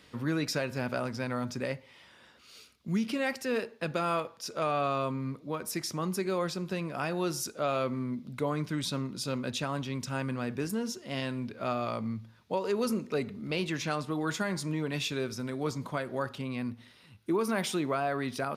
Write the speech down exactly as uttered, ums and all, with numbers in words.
Really excited to have Alexander on today. We connected about, um, what, six months ago or something. I was um, going through some, some a challenging time in my business, and um, well, it wasn't like major challenge, but we were trying some new initiatives and it wasn't quite working. And it wasn't actually why I reached out